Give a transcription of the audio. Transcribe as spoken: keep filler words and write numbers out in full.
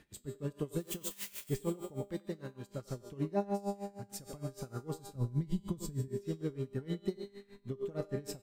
respecto a estos hechos que solo competen a nuestras autoridades. Atizapán de Zaragoza, Estado de México, seis de diciembre de veinte veinte. Doctora Teresa